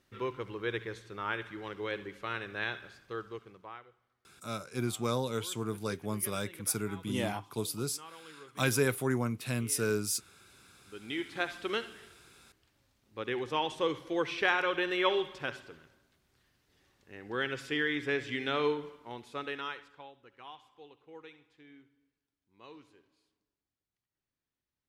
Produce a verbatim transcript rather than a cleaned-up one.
The book of Leviticus tonight, if you want to go ahead and be finding that. That's the third book in the Bible. Uh, it as well are sort of like ones that I consider to be yeah. close to this. Isaiah forty-one ten says, the New Testament, but it was also foreshadowed in the Old Testament. And we're in a series, as you know, on Sunday nights called The Gospel According to Moses.